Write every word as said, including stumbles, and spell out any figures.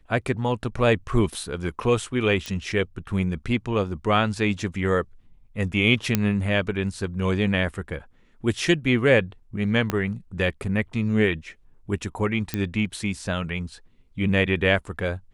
I could multiply proofs of the close relationship between the people of the Bronze Age of Europe and the ancient inhabitants of northern Africa, which should be read remembering that connecting ridge, which according to the deep-sea soundings united Africa